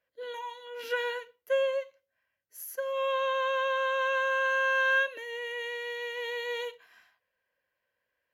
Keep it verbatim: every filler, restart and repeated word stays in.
l'ont jeté sommé.